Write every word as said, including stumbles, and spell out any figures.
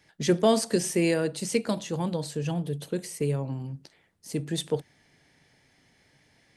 Je pense que c'est, euh, tu sais, quand tu rentres dans ce genre de truc, c'est euh, c'est plus pour